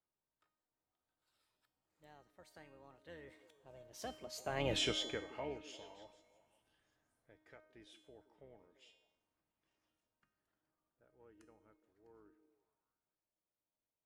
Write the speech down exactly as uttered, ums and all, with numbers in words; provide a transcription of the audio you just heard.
Now the first thing we want to do, I mean the simplest thing is just get a hole saw and cut these four corners. That way you don't have to worry